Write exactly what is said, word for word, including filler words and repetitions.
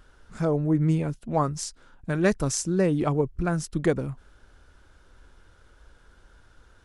home with me at once, and let us lay our plans together."